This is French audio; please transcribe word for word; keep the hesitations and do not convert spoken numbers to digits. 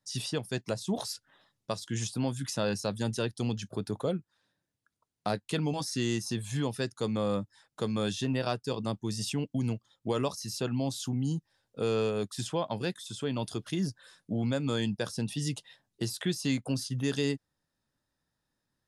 identifier en fait la source, parce que justement, vu que ça, ça vient directement du protocole, à quel moment c'est, c'est vu en fait comme, euh, comme générateur d'imposition ou non? Ou alors c'est seulement soumis, euh, que ce soit en vrai, que ce soit une entreprise ou même une personne physique. Est-ce que c'est considéré